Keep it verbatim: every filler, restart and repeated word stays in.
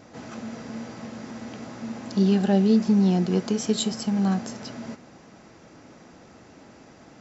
евровидение две тысячи семнадцать